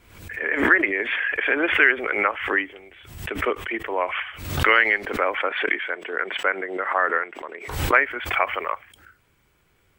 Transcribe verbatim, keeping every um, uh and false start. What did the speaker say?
It really is. If, as if there isn't enough reasons to put people off going into Belfast city centre and spending their hard-earned money. Life is tough enough.